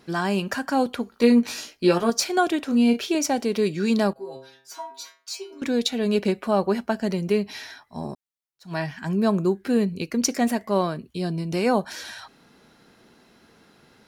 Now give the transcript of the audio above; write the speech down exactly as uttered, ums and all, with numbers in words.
라인, 카카오톡 등 여러 채널을 통해 피해자들을 유인하고 성착취물을 촬영해 배포하고 협박하는 등 어, 정말 악명 높은 이 끔찍한 사건이었는데요.